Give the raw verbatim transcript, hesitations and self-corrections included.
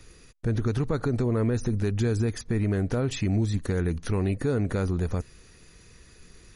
Pentru că trupa cântă un amestec de jazz experimental și muzică electronică, în cazul de față